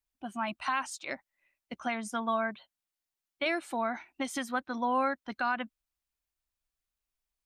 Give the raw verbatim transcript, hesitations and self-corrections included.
of my pasture, declares the Lord. Therefore, this is what the Lord, the God of